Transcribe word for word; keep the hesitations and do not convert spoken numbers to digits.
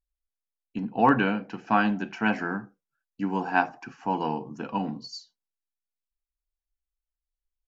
In order to find the treasure, you will have to follow the ohms.